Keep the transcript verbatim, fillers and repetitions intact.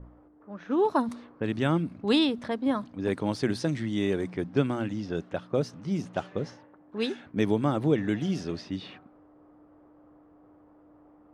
Bonjour. Vous allez bien? Oui, très bien. Vous avez commencé le cinq juillet avec deux mains lisent Tarkos, disent Tarkos, Oui. mais vos mains à vous, elles le lisent aussi.